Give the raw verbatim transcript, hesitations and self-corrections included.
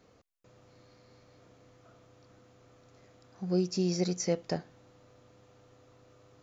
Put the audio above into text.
выйти из рецепта